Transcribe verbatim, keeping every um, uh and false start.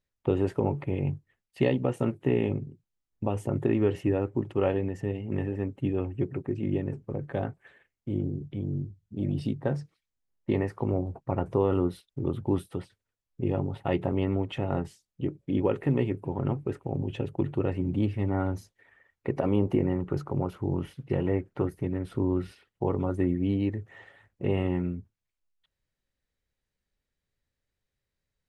Entonces, como que sí hay bastante, bastante diversidad cultural en ese, en ese sentido. Yo creo que si vienes por acá y, y, y visitas, tienes como para todos los, los gustos, digamos. Hay también muchas, yo- igual que en México, ¿no? Pues como muchas culturas indígenas que también tienen pues como sus dialectos, tienen sus formas de vivir. em,